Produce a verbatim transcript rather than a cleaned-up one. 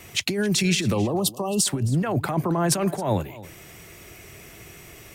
which guarantees you the lowest price with no compromise on quality.